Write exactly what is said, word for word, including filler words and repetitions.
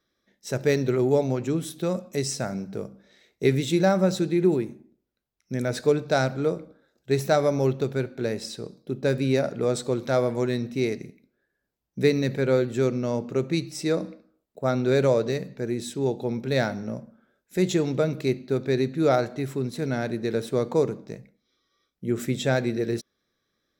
sapendolo uomo giusto e santo, e vigilava su di lui. Nell'ascoltarlo restava molto perplesso, tuttavia lo ascoltava volentieri. Venne però il giorno propizio, quando Erode, per il suo compleanno, fece un banchetto per i più alti funzionari della sua corte, gli ufficiali delle